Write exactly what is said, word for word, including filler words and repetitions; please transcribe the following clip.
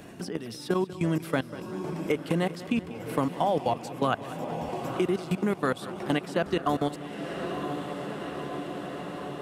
It is so human-friendly. It connects people from all walks of life. It is universal and accepted almost